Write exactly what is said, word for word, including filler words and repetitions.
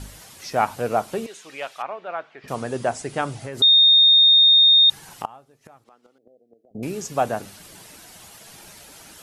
شهر رقه سوریه قرار دارد که شامل دست کم هزار از شهروندان غیر نظامی و در